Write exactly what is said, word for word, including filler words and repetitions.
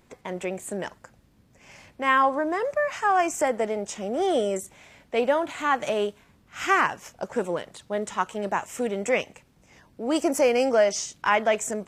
and drink some milk. Now, remember how I said that in Chinese, they don't have a have equivalent when talking about food and drink. We can say in English, I'd like some